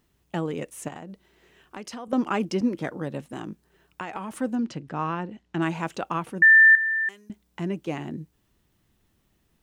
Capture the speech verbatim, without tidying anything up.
Elliot said. I tell them I didn't get rid of them. I offer them to God, and I have to offer them again and again